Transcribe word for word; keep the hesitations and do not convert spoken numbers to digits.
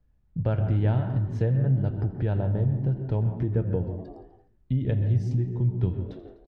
Bardigl ensemen la pupialamenta ton pli dabot, ir en hisli cun tut.